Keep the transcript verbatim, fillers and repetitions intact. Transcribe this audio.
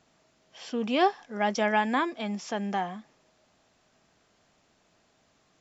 Sudhir Rajaratnam and Sundar